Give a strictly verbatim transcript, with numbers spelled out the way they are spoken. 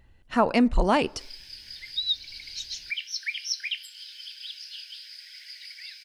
How impolite.